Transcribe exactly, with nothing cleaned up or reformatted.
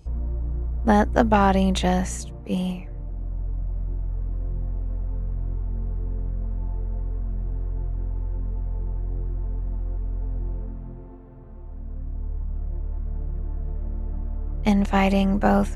Let the body just be. Inviting both